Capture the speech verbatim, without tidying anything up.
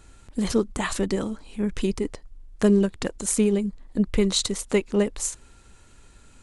"Little daffodil," he repeated, then looked at the ceiling and pinched his thick lips.